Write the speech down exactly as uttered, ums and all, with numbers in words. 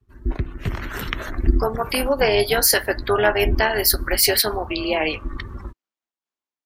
Con motivo de ello se efectuó la venta de su precioso mobiliario.